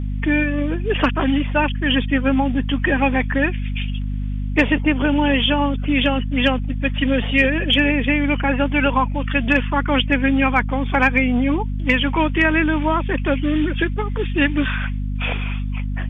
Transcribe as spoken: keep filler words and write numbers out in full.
que sa famille sache que je suis vraiment de tout cœur avec eux, que c'était vraiment un gentil, gentil, gentil petit monsieur. J'ai, j'ai eu l'occasion de le rencontrer deux fois quand j'étais venue en vacances à La Réunion et je comptais aller le voir cette année, mais c'est pas possible.